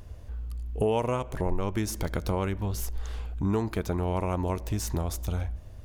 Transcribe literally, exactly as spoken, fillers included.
ora pro nobis peccatoribus, nunc et in hora mortis nostrae.